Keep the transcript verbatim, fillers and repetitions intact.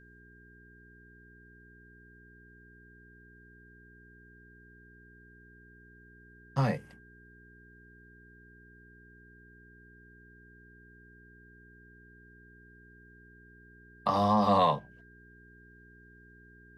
はい。ああ、